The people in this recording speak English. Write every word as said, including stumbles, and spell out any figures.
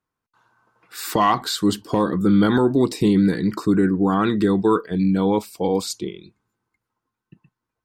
Fox was part of the memorable team that included Ron Gilbert and Noah Falstein.